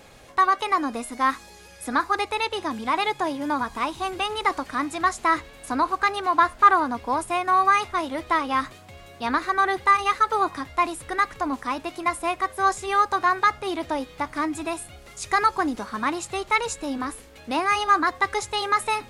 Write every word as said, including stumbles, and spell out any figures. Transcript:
たわけなのですが、スマホでテレビが見られるというのは大変便利だと感じました。その他にもバッファローの高性能 Wi-Fi ルーターやヤマハのルーターやハブを買ったり、少なくとも快適な生活をしようと頑張っているといった感じです。鹿の子にドハマりしていたりしています。恋愛は全くしていません。